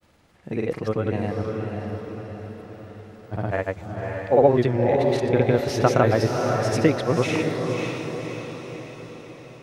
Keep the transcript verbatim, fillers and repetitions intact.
Get this one in. Okay. What we'll do next is go for the sticks brush.